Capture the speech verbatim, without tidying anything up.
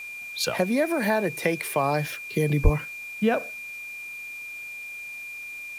So, have you ever had a Take Five candy bar? Yep.